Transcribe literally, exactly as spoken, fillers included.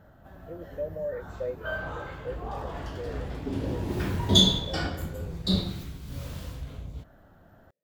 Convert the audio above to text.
It was no more exciting than Ferguson scored.